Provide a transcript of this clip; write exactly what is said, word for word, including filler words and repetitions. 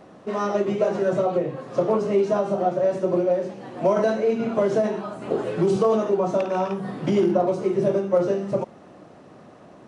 Mga kaibigan, sinasabi, sa Pulse Asia, sa S W S, more than eighty percent gusto na tumasa ng bill, tapos eighty-seven percent sa